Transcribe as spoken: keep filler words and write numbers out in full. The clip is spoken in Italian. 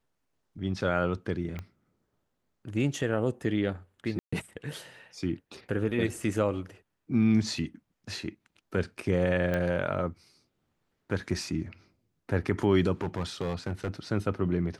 Vincere la lotteria. Vincere la lotteria, Sì, quindi sì. Per- preferiresti i soldi. Mm, sì, sì, perché, eh, perché sì, perché poi dopo posso senza, senza problemi